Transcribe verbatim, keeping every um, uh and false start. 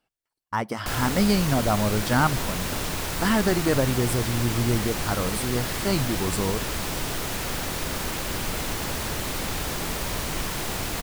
اگه همه این آدم ها رو جمع کنی برداری ببری بذاری روی یه ترازوی خیلی بزرگ،